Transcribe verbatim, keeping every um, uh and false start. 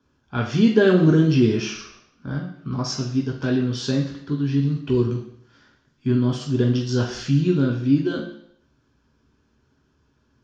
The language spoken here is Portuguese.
A vida é um grande eixo, né? Nossa vida está ali no centro e tudo gira em torno. E o nosso grande desafio na vida